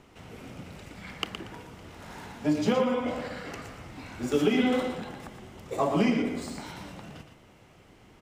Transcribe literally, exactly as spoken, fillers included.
This gentleman is a leader of leaders.